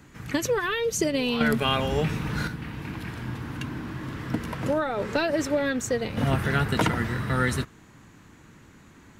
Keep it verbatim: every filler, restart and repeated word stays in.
That's where I'm sitting. Water bottle. Bro, that is where I'm sitting. Oh, I forgot the charger. Or is it?